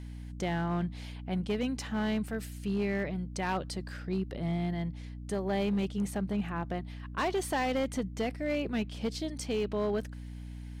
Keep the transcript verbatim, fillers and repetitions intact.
down and giving time for fear and doubt to creep in and delay making something happen, I decided to decorate my kitchen table with